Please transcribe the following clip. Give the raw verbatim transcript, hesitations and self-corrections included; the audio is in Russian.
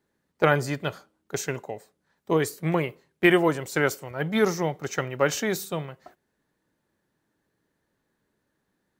транзитных кошельков. То есть мы переводим средства на биржу, причем небольшие суммы.